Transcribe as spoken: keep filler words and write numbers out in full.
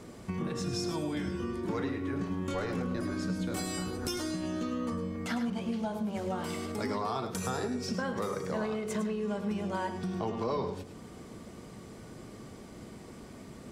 This is so weird. What are you doing? Why are you looking at my sister like that? Tell me that you love me a lot. Like a lot of times? Both. Or like a I want lot? you to tell me you love me a lot. Oh, both.